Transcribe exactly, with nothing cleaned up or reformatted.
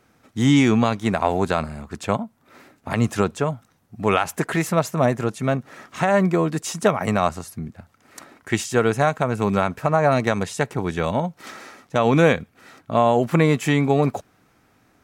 이 음악이 나오잖아요. 그렇죠? 많이 들었죠? 뭐 라스트 크리스마스도 많이 들었지만 하얀 겨울도 진짜 많이 나왔었습니다. 그 시절을 생각하면서 오늘 한 편안하게 한번 시작해 보죠. 자, 오늘 어, 오프닝의 주인공은